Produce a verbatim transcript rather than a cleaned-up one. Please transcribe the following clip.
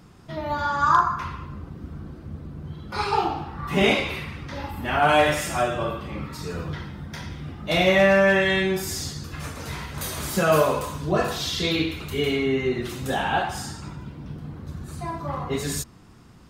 Rock. Pink. Pink? Yes. Nice. I love pink too. And so, what shape is that? Circle. It's a